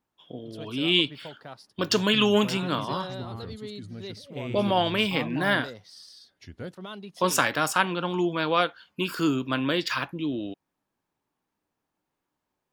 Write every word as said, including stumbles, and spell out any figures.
โอ้ยมันจะไม่รู้จริงเหรอว่ามองไม่เห็นน่ะคนสายตาสั้นก็ต้องรู้ไหมว่านี่คือมันไม่ชัดอยู่